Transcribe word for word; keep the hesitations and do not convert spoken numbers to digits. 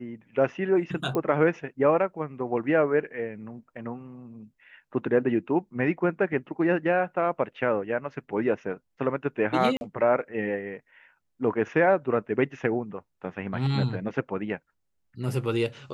Y así lo hice otras veces. Y ahora cuando volví a ver en un, en un tutorial de YouTube, me di cuenta que el truco ya, ya estaba parchado, ya no se podía hacer. Solamente te dejaba Oye, comprar eh, lo que sea durante veinte segundos. Entonces imagínate, mm, no se podía. no se podía.